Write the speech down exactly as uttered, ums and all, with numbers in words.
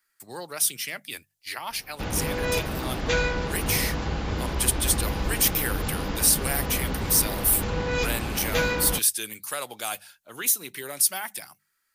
World Wrestling Champion Josh Alexander taking on Rich, um, just just a rich character, the swag champ himself, Ren Jones, just an incredible guy. Uh, recently appeared on SmackDown.